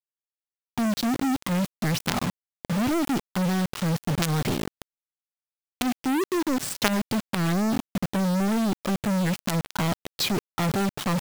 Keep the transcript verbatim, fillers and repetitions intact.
And gently ask yourself, what are the other possibilities? I think you will start to find that the more you open yourself up to other possibilities,